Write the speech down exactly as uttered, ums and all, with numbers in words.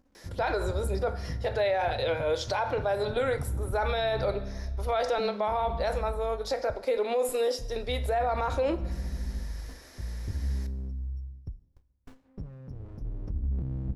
Klar, dass sie wissen. Ich glaube, ich habe da ja äh, stapelweise Lyrics gesammelt und bevor ich dann überhaupt erstmal so gecheckt habe, okay, du musst nicht den Beat selber machen.